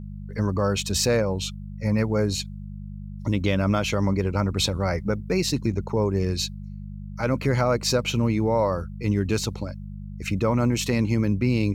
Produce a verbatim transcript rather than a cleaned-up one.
in regards to sales. And it was, and again, I'm not sure I'm going to get it one hundred percent right, but basically the quote is, I don't care how exceptional you are in your discipline. If you don't understand human beings,